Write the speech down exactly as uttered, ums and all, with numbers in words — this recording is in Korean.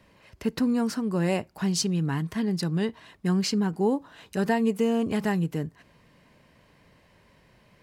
대통령 선거에 관심이 많다는 점을 명심하고 여당이든 야당이든